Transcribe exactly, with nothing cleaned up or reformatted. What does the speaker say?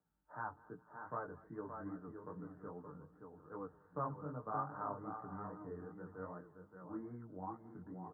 have to try to steal Jesus from the children. There was something about how he communicated that they're like, we want to be